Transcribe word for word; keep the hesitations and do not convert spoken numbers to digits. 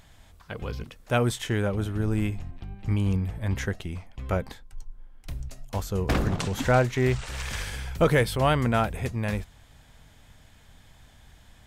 I wasn't. That was true. That was really mean and tricky, but also a pretty cool strategy. Okay, so I'm not hitting anything.